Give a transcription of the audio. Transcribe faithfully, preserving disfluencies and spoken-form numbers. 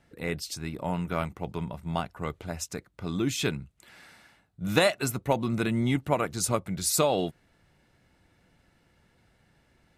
adds to the ongoing problem of microplastic pollution. That is the problem that a new product is hoping to solve.